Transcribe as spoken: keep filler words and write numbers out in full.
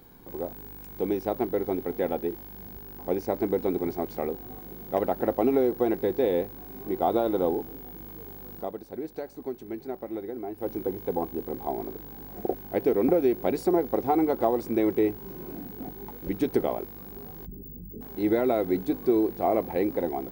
తొమ్మిది శాతం పెరుగుతుంది ప్రతి ఏడాది, పది శాతం పెరుగుతుంది కొన్ని సంవత్సరాలు. కాబట్టి అక్కడ పన్నులు అయిపోయినట్టయితే మీకు ఆదాయాలు రావు. కాబట్టి సర్వీస్ ట్యాక్స్లు కొంచెం పెంచినా పర్లేదు, కానీ మ్యానుఫ్యాక్చరింగ్ తగ్గిస్తే బాగుంటుంది చెప్పిన భావం ఉన్నది. అయితే రెండోది, పరిశ్రమకు ప్రధానంగా కావాల్సింది ఏమిటి? విద్యుత్తు కావాలి. ఈవేళ విద్యుత్తు చాలా భయంకరంగా ఉంది.